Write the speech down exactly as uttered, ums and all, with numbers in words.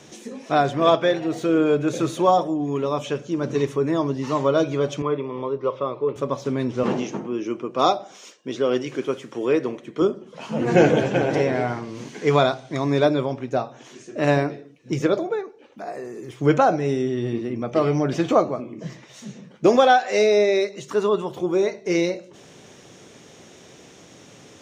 Ah, je me rappelle de ce, de ce soir où le Rav Cherki m'a téléphoné en me disant voilà, Givat Shmuel, ils m'ont demandé de leur faire un cours une fois par semaine. Je leur ai dit je peux, je peux pas, mais je leur ai dit que toi tu pourrais, donc tu peux. et, euh, et voilà, et on est là neuf ans plus tard. Euh, il s'est pas trompé. Bah, je pouvais pas, mais il m'a pas vraiment laissé le choix, quoi. Donc voilà, et je suis très heureux de vous retrouver et